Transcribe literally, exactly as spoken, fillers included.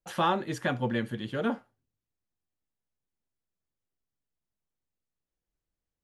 Fahren ist kein Problem für dich, oder?